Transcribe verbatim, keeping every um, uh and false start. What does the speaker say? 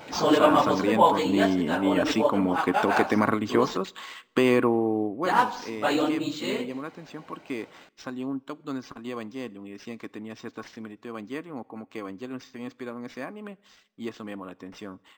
también ni, ni así como que toque temas religiosos, pero bueno, eh, me, me llamó la atención porque salió un top donde salía Evangelion y decían que tenía cierta similitud a Evangelion o como que Evangelion se había inspirado en ese anime y eso me llamó la atención.